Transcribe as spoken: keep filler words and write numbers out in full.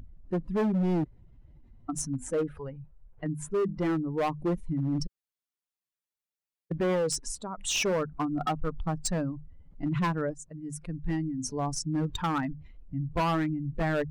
The three men Johnson safely and slid down the rock with him into the bears stopped short on the upper plateau, and Hatteras and his companions lost no time in barring and barricading